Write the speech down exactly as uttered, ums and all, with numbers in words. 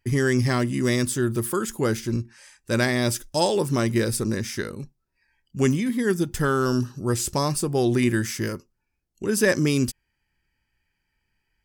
hearing how you answered the first question that I ask all of my guests on this show. When you hear the term responsible leadership, what does that mean?